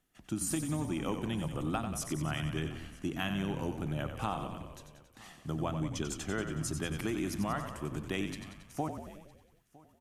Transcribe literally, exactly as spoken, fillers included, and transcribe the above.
to signal the opening of the Landsgemeinde, the annual open-air parliament. The one we just heard, incidentally, is marked with the date fourteen.